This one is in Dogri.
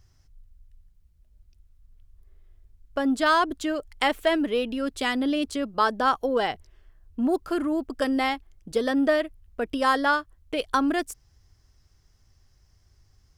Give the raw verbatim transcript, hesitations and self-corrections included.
पंजाब च ऐफ्फ.ऐम्म. रेडियो चैनलें च बाद्धा होआ ऐ, मुक्ख रूप कन्नै जालंधर, पटियाला ते अमृतसर।